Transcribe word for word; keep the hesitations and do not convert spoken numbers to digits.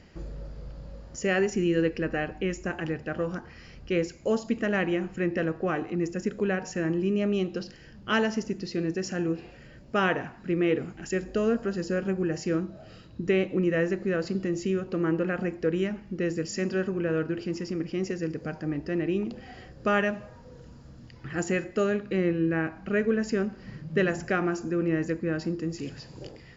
se ha decidido declarar esta alerta roja, que es hospitalaria, frente a lo cual en esta circular se dan lineamientos a las instituciones de salud para, primero, hacer todo el proceso de regulación de unidades de cuidados intensivos, tomando la rectoría desde el Centro Regulador de Urgencias y Emergencias del Departamento de Nariño, para hacer toda la regulación de las camas de unidades de cuidados intensivos.